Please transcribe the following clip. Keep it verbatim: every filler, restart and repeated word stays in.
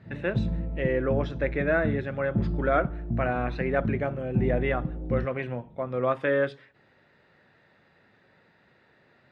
Eh, luego se te queda y es memoria muscular para seguir aplicando en el día a día. Pues lo mismo, cuando lo haces